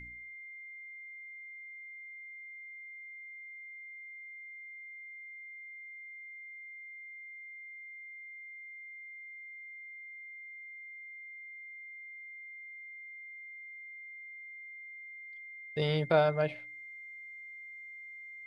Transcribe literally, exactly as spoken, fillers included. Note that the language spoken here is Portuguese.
Sim, vai, mas